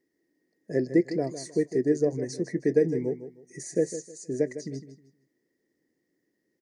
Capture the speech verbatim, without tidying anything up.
Elle déclare souhaiter désormais s'occuper d'animaux et cesse ses activités.